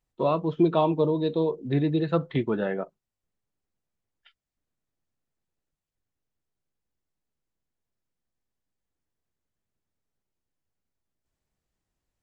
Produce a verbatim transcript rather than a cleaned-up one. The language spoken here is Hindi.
तो आप उसमें काम करोगे तो धीरे धीरे सब ठीक हो जाएगा।